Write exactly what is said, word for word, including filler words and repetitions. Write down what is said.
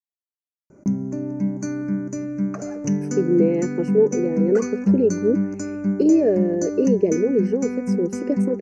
Fruits de mer, franchement, il y a il y en a pour tous les goûts et heu et également les gens en fait sont super sympas.